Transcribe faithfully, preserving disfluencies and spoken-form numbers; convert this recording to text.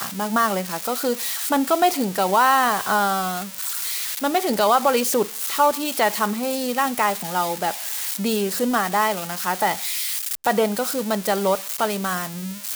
มากๆเลยค่ะก็คือมันก็ไม่ถึงกับว่าเอ่อมันไม่ถึงกับว่าบริสุทธิ์เท่าที่จะทำให้ร่างกายของเราแบบดีขึ้นมาได้หรอกนะคะแต่ประเด็นก็คือมันจะลดปริมาณ